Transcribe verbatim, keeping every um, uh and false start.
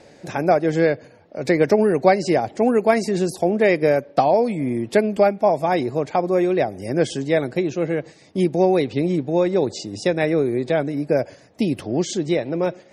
谈到就是呃这个中日关系啊，中日关系是从这个岛屿争端爆发以后，差不多有两年的时间了，可以说是一波未平一波又起。现在又有这样的一个地图事件，那么